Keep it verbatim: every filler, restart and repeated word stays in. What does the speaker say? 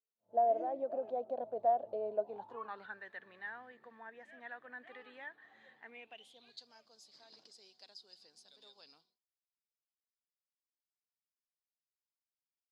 La verdad, yo creo que hay que respetar eh, lo que los tribunales han determinado y como había señalado con anterioridad, a mí me parecía mucho más aconsejable que se dedicara a su defensa, pero bueno.